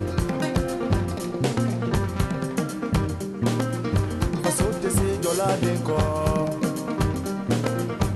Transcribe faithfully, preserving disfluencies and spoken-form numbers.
faso tɛ se jɔla den kɔ